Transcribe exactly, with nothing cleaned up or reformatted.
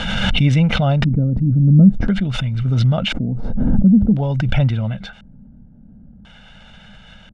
He is inclined to go at even the most trivial things with as much force as if the world depended on it.